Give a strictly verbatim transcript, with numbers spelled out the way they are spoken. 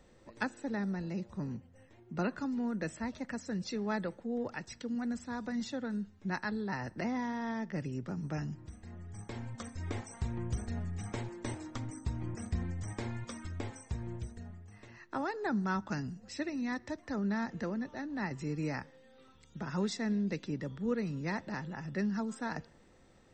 Assalamu alaikum. Barkanmu da sake kasancewa da ku a cikin wani sabon shirin na Allah ɗaya gari banban. A wannan makon, shirin ya tattauna da wani ɗan Najeriya, Bahaushen da ke da burin yaɗa al'adun Hausa a